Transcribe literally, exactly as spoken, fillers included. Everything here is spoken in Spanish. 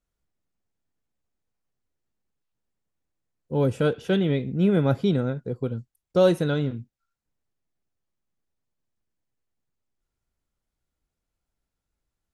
Uy, yo, yo ni me, ni me imagino, eh, te juro. Todos dicen lo mismo.